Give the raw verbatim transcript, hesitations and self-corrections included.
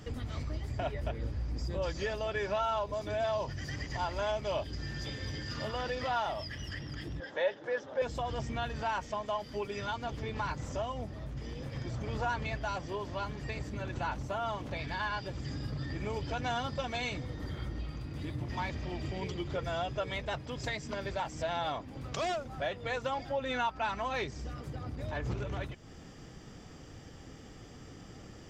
Bom dia, Lorival, Manuel, Alano. Ô, Lorival, pede pra esse pessoal da sinalização dar um pulinho lá na aclimação. Os cruzamentos das ruas lá não tem sinalização, não tem nada. E no Canaã também. E mais pro fundo do Canaã também tá tudo sem sinalização. Pede pra eles dar um pulinho lá pra nós. Ajuda nós de...